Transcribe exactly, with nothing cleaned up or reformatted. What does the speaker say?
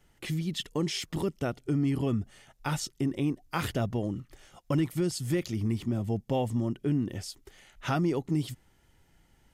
quietscht und spruttert um mich rum, as in ein Achterbahn. Und ich wüs wirklich nicht mehr, wo boven und innen ist. Hab mich auch nicht